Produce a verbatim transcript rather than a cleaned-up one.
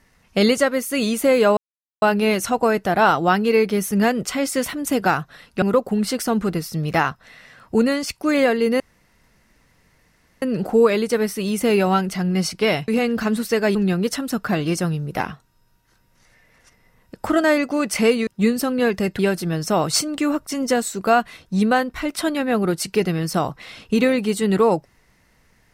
엘리자베스 이 세 여왕의 서거에 따라 왕위를 계승한 찰스 삼 세가 영으로 공식 선포됐습니다. 오는 십구 일 열리는 고 엘리자베스 이 세 여왕 장례식에 유엔 감소세가 이용령이 참석할 예정입니다. 코로나십구 재윤석열 대통령이 이어지면서 신규 확진자 수가 이만 팔천여 명으로 집계되면서 일요일 기준으로